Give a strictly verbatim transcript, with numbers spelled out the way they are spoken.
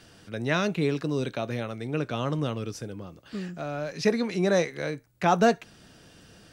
ഞാൻ കേൾക്കുന്നത് ഒരു കഥയാണ്, നിങ്ങൾ കാണുന്നതാണ് ഒരു സിനിമ എന്ന്. ശരിക്കും ഇങ്ങനെ കഥ